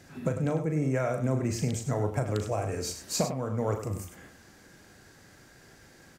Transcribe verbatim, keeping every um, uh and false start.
But nobody, uh, nobody seems to know where Peddler's Lat is, somewhere north of